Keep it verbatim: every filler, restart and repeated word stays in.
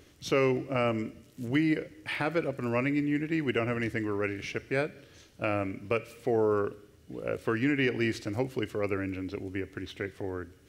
So um, we have it up and running in Unity. We don't have anything we're ready to ship yet. Um, but for, uh, for Unity at least, and hopefully for other engines, it will be a pretty straightforward